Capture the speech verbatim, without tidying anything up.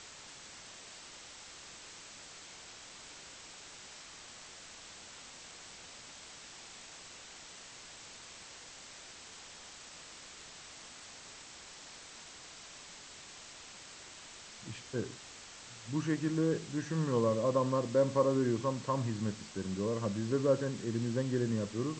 İşte bu şekilde düşünmüyorlar. Adamlar ben para veriyorsam tam hizmet isterim diyorlar. Ha biz de zaten elimizden geleni yapıyoruz.